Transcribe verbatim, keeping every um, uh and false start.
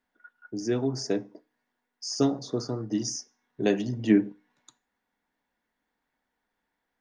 zéro sept, cent soixante-dix La Ville-Dieu